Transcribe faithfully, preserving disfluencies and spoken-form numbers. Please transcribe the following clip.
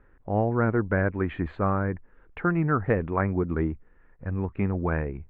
All rather badly she sighed, turning her head languidly and looking away.